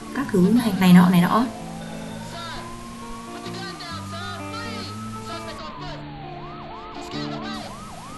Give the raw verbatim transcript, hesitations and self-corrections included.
các thứ này, này nọ này nọ.